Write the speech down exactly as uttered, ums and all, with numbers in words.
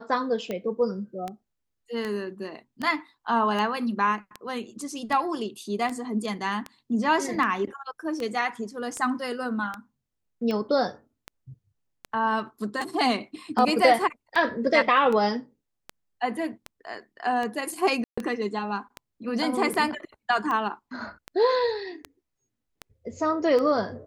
脏的水都不能喝。对对对，那呃，我来问你吧，问这是一道物理题，但是很简单，你知道是哪一个科学家提出了相对论吗？牛顿。呃，不对，你可以再猜。啊，不对，达尔文。呃，再呃呃，再猜一个科学家吧。我觉得你猜三个就到他了。相对论，